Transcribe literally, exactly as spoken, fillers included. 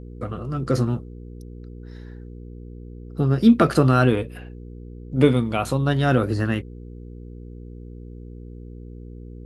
かな。なんかその、そのインパクトのある部分がそんなにあるわけじゃない